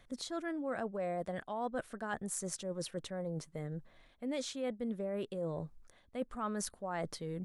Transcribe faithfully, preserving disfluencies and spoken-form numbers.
The children were aware that an all-but-forgotten sister was returning to them, and that she had been very ill. They promised quietude.